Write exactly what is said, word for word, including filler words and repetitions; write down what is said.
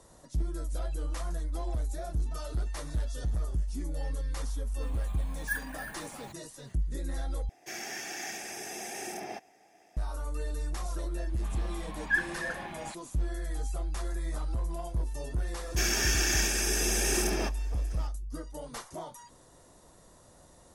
You the type to run and go and tell just by looking at your hoe. You on a mission for recognition by dissing, dissing. Didn't have no. I don't really want so it. Let me tell you the deal. I'm not so serious, I'm dirty, I'm no longer for real. A clock grip on the pump.